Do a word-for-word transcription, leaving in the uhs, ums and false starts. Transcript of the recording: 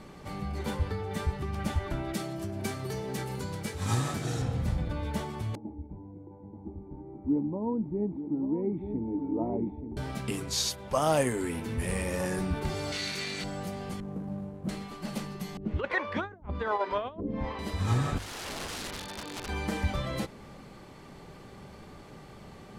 Ramon's inspiration is like inspiring, man. Looking good out there, Ramon.